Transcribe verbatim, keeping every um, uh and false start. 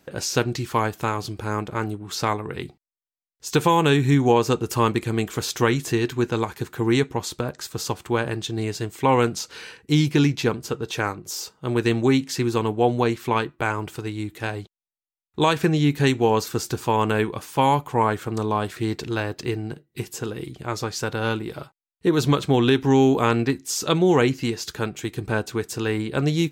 a seventy-five thousand pounds annual salary. Stefano, who was at the time becoming frustrated with the lack of career prospects for software engineers in Florence, eagerly jumped at the chance, and within weeks he was on a one-way flight bound for the U K. Life in the U K was, for Stefano, a far cry from the life he'd led in Italy, as I said earlier. It was much more liberal, and it's a more atheist country compared to Italy, and the U